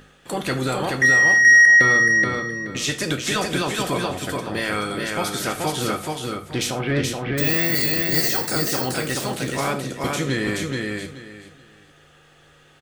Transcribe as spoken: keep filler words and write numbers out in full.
Contre Kabouzava, Kabouzava, euh, j'étais de plus en plus en plus en plus en plus mais euh, je pense que c'est à force de la force d'échanger, d'échanger. Il y a des gens qui remontent la question, qui disent ah, YouTube les